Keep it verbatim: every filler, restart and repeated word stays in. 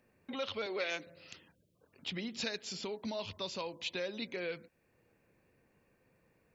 Eigentlich, weil äh, die Schweiz hat es so gemacht, dass auch Bestellungen